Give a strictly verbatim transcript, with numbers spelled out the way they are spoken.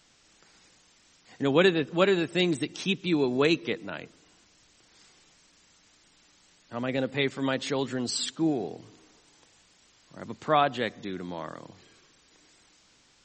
You know, what are the, what are the things that keep you awake at night? How am I going to pay for my children's school? Or I have a project due tomorrow.